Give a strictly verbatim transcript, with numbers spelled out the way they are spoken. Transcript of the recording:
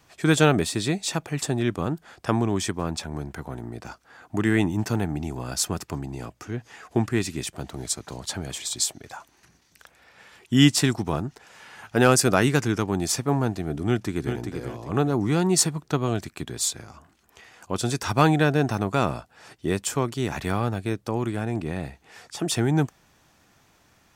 휴대전화 메시지 샵 팔공공일 번, 단문 오십 원, 장문 백 원입니다. 무료인 인터넷 미니와 스마트폰 미니 어플, 홈페이지 게시판 통해서도 참여하실 수 있습니다. 이이칠구 번, 안녕하세요. 나이가 들다 보니 새벽만 되면 눈을 뜨게 되는데요. 어느 날 우연히 새벽다방을 듣게 됐어요. 어쩐지 다방이라는 단어가 옛 추억이 아련하게 떠오르게 하는 게 참 재밌는